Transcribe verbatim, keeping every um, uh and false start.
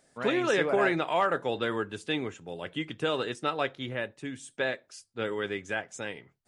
Ring, Clearly, according to the article, they were distinguishable. Like you could tell that it's not like he had two specs that were the exact same.